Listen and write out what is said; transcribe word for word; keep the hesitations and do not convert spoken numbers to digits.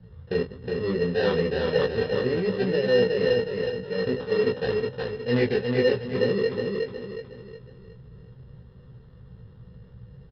And you could, and you could,